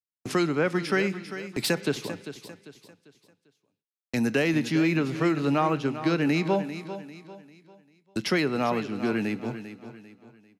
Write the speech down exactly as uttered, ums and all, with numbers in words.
the fruit of every tree except this one. In the day that you eat of the fruit of the knowledge of good and evil, the tree of the knowledge of good and evil,